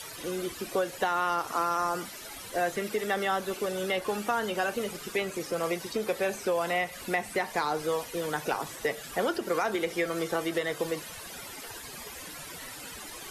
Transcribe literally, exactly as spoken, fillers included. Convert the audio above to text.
in difficoltà a eh, sentirmi a mio agio con i miei compagni, che alla fine, se ci pensi, sono venticinque persone messe a caso in una classe. È molto probabile che io non mi trovi bene con